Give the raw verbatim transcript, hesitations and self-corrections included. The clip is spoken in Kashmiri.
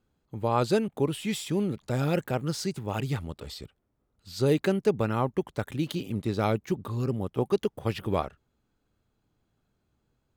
وازن کوٚرس یہ سیُن تیار کرنہٕ سۭتۍ واریاہ متٲثر۔ ذائقن تہٕ بناوٹک تخلیقی امتزاج چھ غیر متوقع تہٕ خوشگوار۔